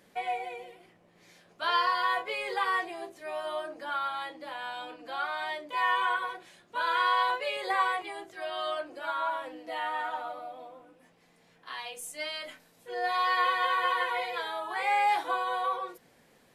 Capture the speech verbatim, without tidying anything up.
Babylon, your throne gone down, gone down. Babylon, your throne gone down. I said, fly.